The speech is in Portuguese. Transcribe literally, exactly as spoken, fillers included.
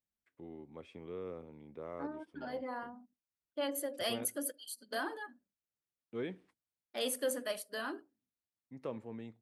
Tipo, machine learning, dados, Ah, tudo mais. legal. Que é, que você- Você é isso conhece? que você está estudando? Oi? É isso que você está estudando? Então, me formei em